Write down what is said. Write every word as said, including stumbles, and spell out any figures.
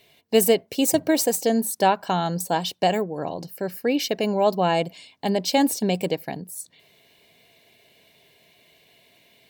Visit pieceofpersistence.com slash betterworld for free shipping worldwide and the chance to make a difference.